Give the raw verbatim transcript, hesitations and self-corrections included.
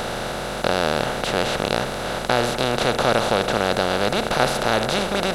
چی بهش میگن از اینکه کار خودتون رو ادامه بدید، پس ترجیح میدید